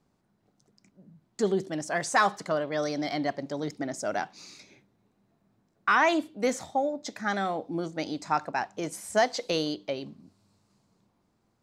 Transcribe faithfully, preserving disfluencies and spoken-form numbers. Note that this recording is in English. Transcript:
Duluth, Minnesota, or South Dakota, really, and then ended up in Duluth, Minnesota. I, this whole Chicano movement you talk about is such a, a